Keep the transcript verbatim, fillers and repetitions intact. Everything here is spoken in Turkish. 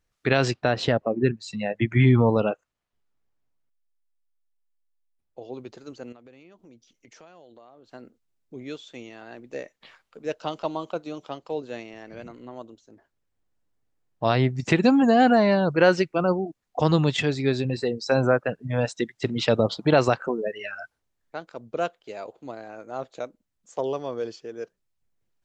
Birazcık daha şey yapabilir misin yani bir büyüğüm olarak? Okulu bitirdim, senin haberin yok mu? İki, üç ay oldu abi, sen uyuyorsun ya. Bir de bir de kanka manka diyorsun, kanka olacaksın yani. Ben anlamadım seni. Vay bitirdin mi ne ara ya? Birazcık bana bu konumu çöz gözünü seveyim. Sen zaten üniversite bitirmiş adamsın. Biraz akıl ver ya. Kanka bırak ya, okuma ya. Ne yapacaksın? Sallama böyle şeyleri.